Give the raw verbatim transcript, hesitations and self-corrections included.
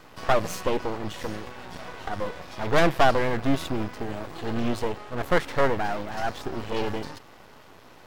probably the staple instrument ever. My grandfather introduced me to the, to the music. When I first heard it, I, I absolutely hated it.